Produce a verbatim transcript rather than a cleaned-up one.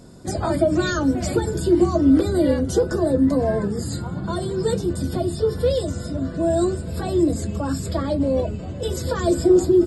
Of around twenty-one million juggling balls. Are you ready to face your fears to the world famous glass skywalk? It's five since we